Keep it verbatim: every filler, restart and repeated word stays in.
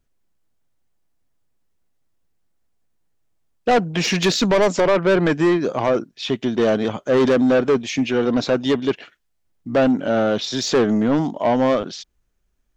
Ya düşüncesi bana zarar vermediği ha- şekilde yani eylemlerde, düşüncelerde mesela diyebilir ben e, sizi sevmiyorum ama